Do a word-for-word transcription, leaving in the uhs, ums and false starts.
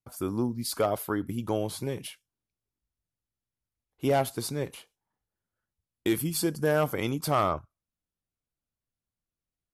absolutely scot-free, but he gonna snitch. He has to snitch. If he sits down for any time